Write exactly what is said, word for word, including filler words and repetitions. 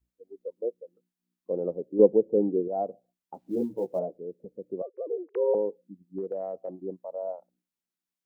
de muchos meses, ¿no? Con el objetivo puesto en llegar a tiempo para que este festival flamenco sirviera también para